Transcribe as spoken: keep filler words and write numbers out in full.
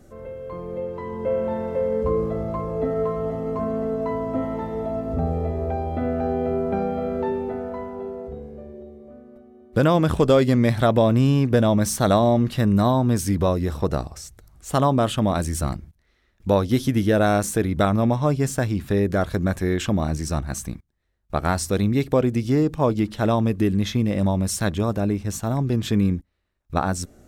به نام خدای مهربانی، به نام سلام که نام زیبای خداست. سلام بر شما عزیزان. با یکی دیگر از سری برنامه‌های صحیفه در خدمت شما عزیزان هستیم و قصد داریم یک بار دیگه پای کلام دلنشین امام سجاد علیه السلام بنشینیم و از